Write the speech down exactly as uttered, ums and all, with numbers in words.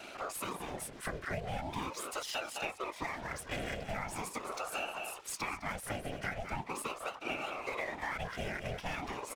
Savings from premium gifts to shelters and farmers and your systems disease. Start by saving thirty-five percent with Living Little Body Care and Candles.